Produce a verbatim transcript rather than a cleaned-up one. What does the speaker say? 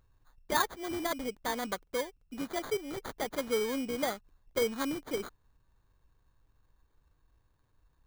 त्याच मुलीला भेटताना बघतो जिच्याशी मीच त्याचं जुळवून दिलं तेव्हा मी चेष्टा